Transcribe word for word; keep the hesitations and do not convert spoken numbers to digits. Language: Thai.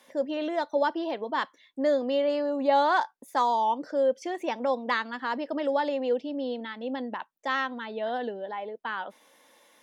คือพี่เลือกเพราะว่าพี่เห็นว่าแบบหนึ่งมีรีวิวเยอะสองคือชื่อเสียงโด่งดังนะคะพี่ก็ไม่รู้ว่ารีวิวที่มีนะนี่มันแบบจ้างมาเยอะหรืออะไรหรือเปล่า